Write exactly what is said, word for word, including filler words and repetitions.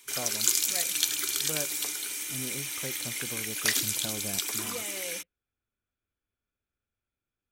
problem. Right. But and it is quite comfortable that they can tell that now. Yay.